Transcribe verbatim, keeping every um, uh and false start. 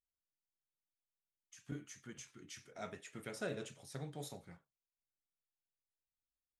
Tu peux, tu peux, tu peux, tu peux. Ah bah tu peux faire ça et là tu prends cinquante pour cent, frère.